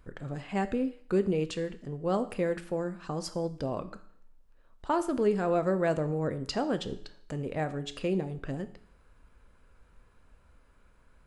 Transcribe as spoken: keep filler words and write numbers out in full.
of a happy, good-natured, and well-cared-for household dog. Possibly, however, rather more intelligent than the average canine pet.